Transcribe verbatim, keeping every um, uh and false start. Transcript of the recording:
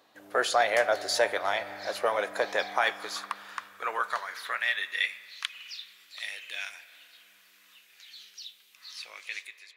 First line here, not the second line. That's where I'm going to cut that pipe because I'm going to work on my front end today. And uh, so I got to get this